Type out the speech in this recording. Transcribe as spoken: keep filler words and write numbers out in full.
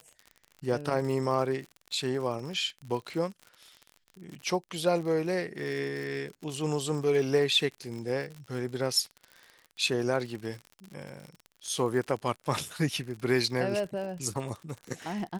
Yatay Evet. mimari şeyi varmış. Bakıyorsun. e, Çok güzel böyle e, uzun uzun böyle L şeklinde böyle biraz şeyler gibi e, Sovyet apartmanları gibi Brejnev Evet evet. zamanı. Ay-